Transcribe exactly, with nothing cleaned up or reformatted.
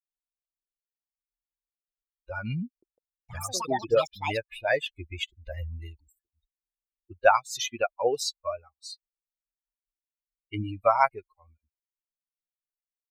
dann darfst du wieder mehr Gleichgewicht in deinem Leben finden. Du darfst dich wieder ausbalancieren, in die Waage kommen.